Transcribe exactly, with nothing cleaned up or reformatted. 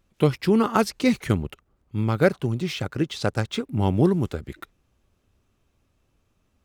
تۄہہ چھٗو نہٕ از کینٛہہ کھیوٚمت مگر تہنٛد شکرٕچ سطح چھ معمولہٕ مطابق۔